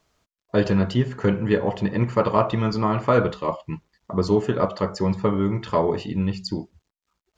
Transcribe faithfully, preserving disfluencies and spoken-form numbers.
Alternativ könnten wir auch den n-quadrat-dimensionalen Fall betrachten, aber so viel Abstraktionsvermögen traue ich Ihnen nicht zu.